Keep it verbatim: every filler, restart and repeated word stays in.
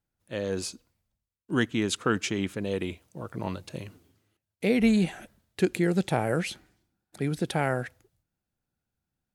as Ricky as crew chief and Eddie working on the team? Eddie took care of the tires. He was the tire